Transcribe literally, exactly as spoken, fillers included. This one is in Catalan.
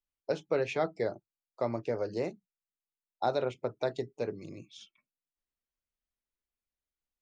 És per això que, com a cavaller, ha de respectar aquests terminis.